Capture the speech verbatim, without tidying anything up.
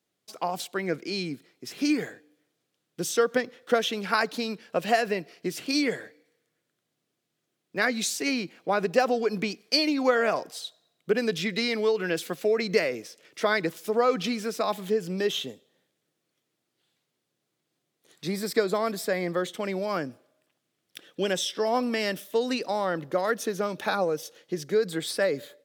offspring of Eve is here. The serpent-crushing high king of heaven is here. Now you see why the devil wouldn't be anywhere else but in the Judean wilderness for forty days, trying to throw Jesus off of his mission. Jesus goes on to say in verse twenty-one, when a strong man fully armed guards his own palace, his goods are safe.